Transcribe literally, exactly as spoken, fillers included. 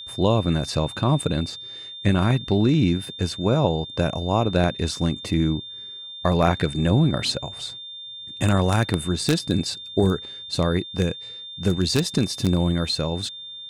love and that self-confidence. And I believe as well that a lot of that is linked to our lack of knowing ourselves and our lack of resistance, or sorry, the the resistance to knowing ourselves